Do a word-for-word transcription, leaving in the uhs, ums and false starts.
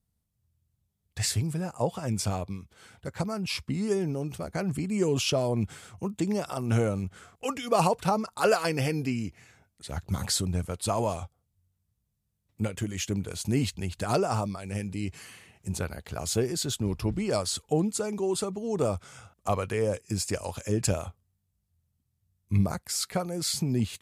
Deswegen will er auch eins haben. Da kann man spielen und man kann Videos schauen und Dinge anhören. Und überhaupt haben alle ein Handy, sagt Max und er wird sauer. Natürlich stimmt das nicht, nicht alle haben ein Handy. In seiner Klasse ist es nur Tobias und sein großer Bruder, aber der ist ja auch älter. Max kann es nicht